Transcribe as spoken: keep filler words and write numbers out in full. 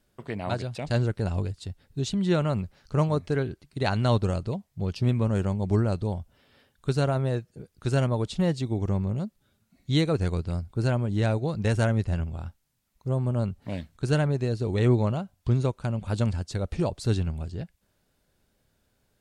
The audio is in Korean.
그렇게 나오겠죠. 맞아. 자연스럽게 나오겠지. 또 심지어는 그런 음. 것들이 안 나오더라도 뭐 주민번호 이런 거 몰라도 그 사람의 그 사람하고 친해지고 그러면은 이해가 되거든. 그 사람을 이해하고 내 사람이 되는 거야. 그러면은 네. 그 사람에 대해서 외우거나 분석하는 과정 자체가 필요 없어지는 거지.